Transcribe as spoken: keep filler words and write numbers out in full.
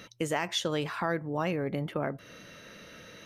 is actually hardwired into our